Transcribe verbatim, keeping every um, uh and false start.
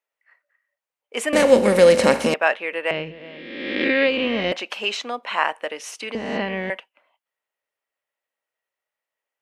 Isn't that what we're really talking about here today? Creating an educational path that is student-centered